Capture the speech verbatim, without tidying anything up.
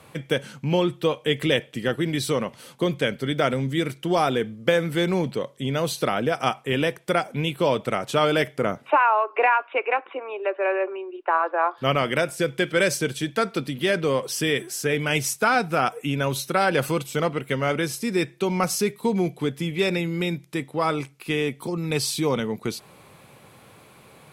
molto eclettica, quindi sono contento di dare un virtuale benvenuto in Australia a Electra Nicotra. Ciao Electra. Ciao, grazie, grazie mille per avermi invitata. No, no, grazie a te per esserci. Intanto ti chiedo se sei mai stata in Australia, forse no perché me l'avresti detto, ma se comunque ti viene in mente qualche connessione con questo.